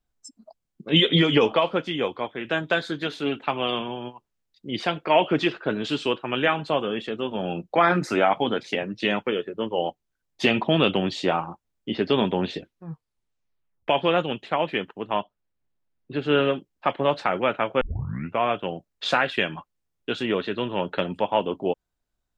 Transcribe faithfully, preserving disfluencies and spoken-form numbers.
有有有高科技有高科技，但但是就是他们，你像高科技，可能是说他们酿造的一些这种罐子呀，或者田间会有些这种监控的东西啊，一些这种东西，嗯，包括那种挑选葡萄，就是他葡萄采过来，他会到那种筛选嘛，就是有些这种可能不好的果。